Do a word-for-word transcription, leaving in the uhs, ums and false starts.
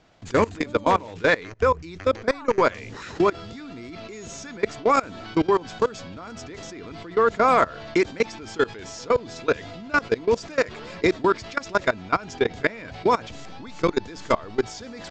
Don't leave them on all day. They'll eat the paint away. What you need is Simix One, the world's first non-stick sealant for your car. It makes the surface so slick, nothing will stick. It works just like a non-stick pan. Watch, we coated this car with Simix